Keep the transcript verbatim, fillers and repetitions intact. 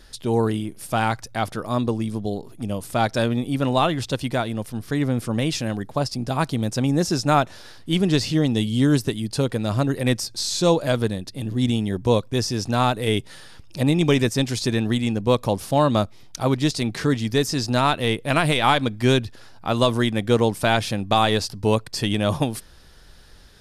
story, fact after unbelievable, you know, fact. I mean, even a lot of your stuff you got, you know, from Freedom of Information and requesting documents. I mean, this is not even just hearing the years that you took and the hundred, and it's so evident in reading your book. This is not a, and anybody that's interested in reading the book called Pharma, I would just encourage you. This is not a, and I, hey, I'm a good, I love reading a good old fashioned biased book to, you know,